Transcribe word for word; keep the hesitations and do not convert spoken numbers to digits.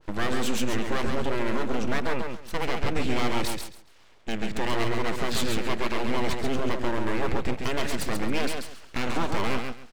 βάζει στο συνολικό αριθμό των ενεργών κρουσμάτων στα δεκαπέντε χιλιάδες. Η Βικτόρια Βελγόνα φάση συνολικά πρωταγωνία κρούσματα κορονοϊού από την έναρξη της πανδημίας. Αργότερα,